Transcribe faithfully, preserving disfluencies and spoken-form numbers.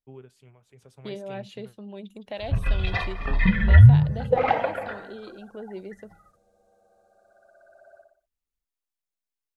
dura, assim, uma sensação E mais eu acho quente, né? isso muito interessante dessa, dessa relação. E, inclusive, isso